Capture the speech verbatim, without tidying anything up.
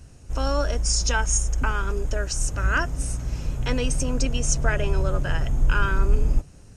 It's just um, their spots, and they seem to be spreading a little bit. Um,